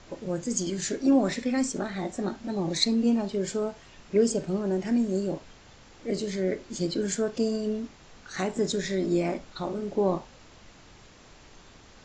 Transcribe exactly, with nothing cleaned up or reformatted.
我自己就是因为我是非常喜欢孩子嘛，那么我身边呢就是说有一些朋友呢，他们也有，呃，就是也就是说跟孩子就是也讨论过。